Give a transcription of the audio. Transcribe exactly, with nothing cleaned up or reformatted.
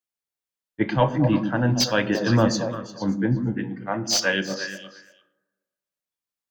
Wir kaufen die Tannenzweige immer so und binden den Kranz selber.